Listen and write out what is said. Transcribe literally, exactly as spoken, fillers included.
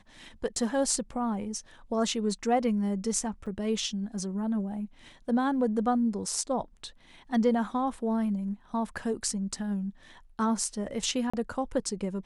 But to her surprise, while she was dreading their disapprobation as a runaway, the man with the bundle stopped, and in a half-whining, half-coaxing tone, asked her if she had a copper to give her